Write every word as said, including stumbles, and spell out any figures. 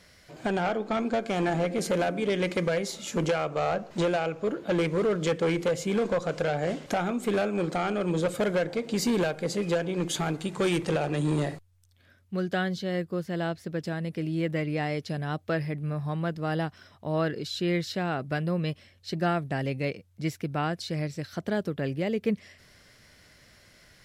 अनहार हुकाम का कहना है कि सैलाबी रेले के बाइस शुजाबाद, जलालपुर, अलीपुर और जतोई तहसीलों को खतरा है। ताहम फिलहाल मुल्तान और मुजफ्फरगढ़ के किसी इलाके से जानी नुकसान की कोई इतला नहीं है। मुल्तान शहर को सैलाब से बचाने के लिए दरियाए चनाब पर हेड मोहम्मद वाला और शेरशाह बंदों में शिगाफ डाले गए, जिसके बाद शहर से खतरा तो टल गया, लेकिन